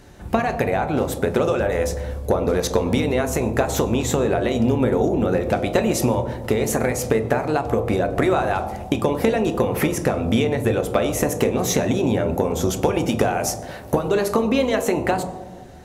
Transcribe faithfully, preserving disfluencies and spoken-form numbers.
Para crear los petrodólares, cuando les conviene hacen caso omiso de la ley número uno del capitalismo, que es respetar la propiedad privada, y congelan y confiscan bienes de los países que no se alinean con sus políticas. Cuando les conviene hacen caso